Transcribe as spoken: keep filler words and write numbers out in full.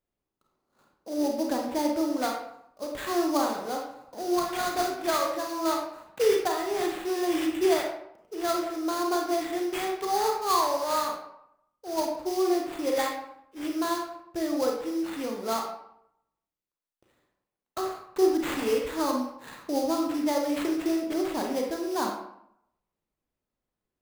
我不敢再动了，太晚了，我尿到脚上了，地板也湿了一片。要是妈妈在身边多好啊！我哭了起来，姨妈被我惊醒了。啊，对不起，汤姆，我忘记在卫生间留小夜灯了。